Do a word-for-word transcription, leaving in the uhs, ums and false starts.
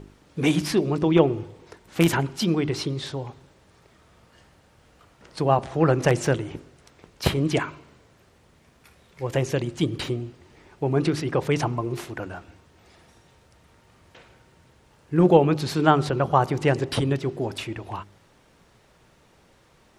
每一次我们都用非常敬畏的心说：“主啊，仆人在这里，请讲。我在这里静听。”我们就是一个非常蒙福的人。如果我们只是让神的话就这样子听了就过去的话，